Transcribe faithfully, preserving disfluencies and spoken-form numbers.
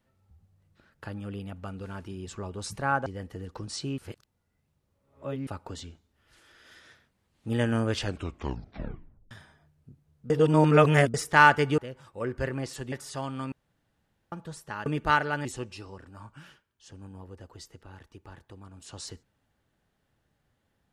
Cagnolini abbandonati sull'autostrada, Presidente del Consiglio, fa così. millenovecentottantuno. Vedo non estate di ho il permesso di sonno. Quanto sta? Mi parlano di soggiorno. Sono nuovo da queste parti, parto ma non so se